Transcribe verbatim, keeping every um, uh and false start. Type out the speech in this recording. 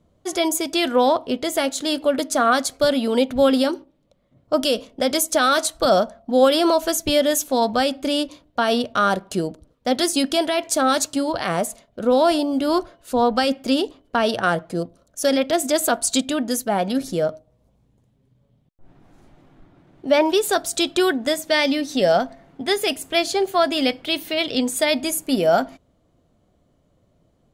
density rho, it is actually equal to charge per unit volume. Okay, that is charge per volume of a sphere is four by three pi r cube. That is, you can write charge q as rho into four by three pi r cube. So let us just substitute this value here. When we substitute this value here, this expression for the electric field inside the sphere